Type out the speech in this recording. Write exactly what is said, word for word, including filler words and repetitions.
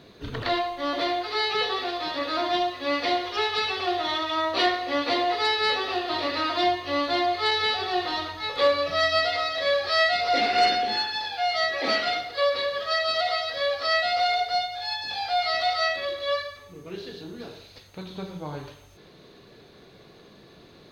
Pas tout à fait pareil.